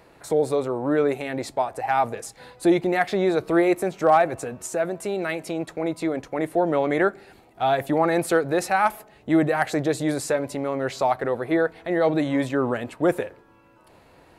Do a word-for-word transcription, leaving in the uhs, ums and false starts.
axles. Those are a really handy spot to have this. So you can actually use a three eighths inch drive. It's a seventeen, nineteen, twenty-two, and twenty-four millimeter. Uh, if you want to insert this half, you would actually just use a seventeen millimeter socket over here, and you're able to use your wrench with it.